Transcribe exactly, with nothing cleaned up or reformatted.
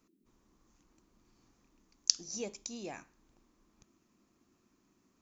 едкий я